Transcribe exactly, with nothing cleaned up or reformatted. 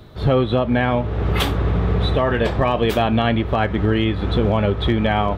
This hose up now. Started at probably about ninety-five degrees. It's at one oh two now.